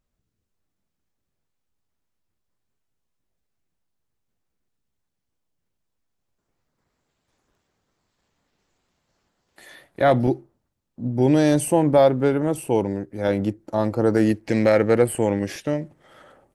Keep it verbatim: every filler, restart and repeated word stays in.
Ya bu bunu en son berberime sormuş. Yani git Ankara'da gittim berbere sormuştum.